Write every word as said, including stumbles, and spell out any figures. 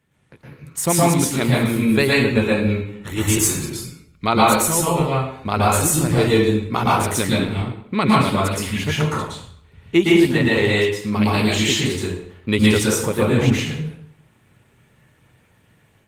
Zombies bekämpfen, Wellen rennen, Rätsel lösen. Mal als Zauberer, mal als Superheldin, mal als Klempner, manchmal als typischer Gott. Ich bin der Held meiner Geschichte, nicht das Opfer der Umstände.